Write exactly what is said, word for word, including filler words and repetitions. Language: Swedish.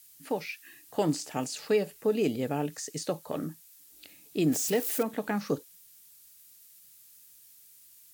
Fors, konsthallschef på Liljevalchs i Stockholm. Insläpp från klockan sjutton.